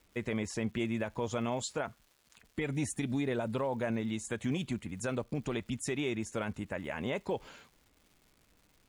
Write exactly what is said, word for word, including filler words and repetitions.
rete messa in piedi da Cosa Nostra per distribuire la droga negli Stati Uniti, utilizzando appunto le pizzerie e i ristoranti italiani. Ecco,